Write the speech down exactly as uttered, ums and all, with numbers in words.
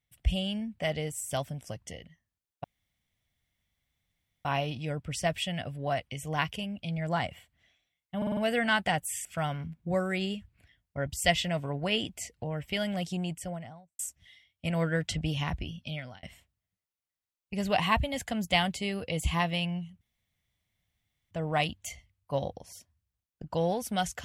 pain that is self-inflicted by your perception of what is lacking in your life. And whether or not that's from worry or obsession over weight or feeling like you need someone else in order to be happy in your life. Because what happiness comes down to is having the right goals. The goals must come